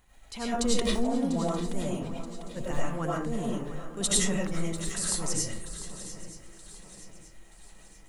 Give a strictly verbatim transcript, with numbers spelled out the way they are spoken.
Tempted only one thing, but that one thing was to have been exquisite.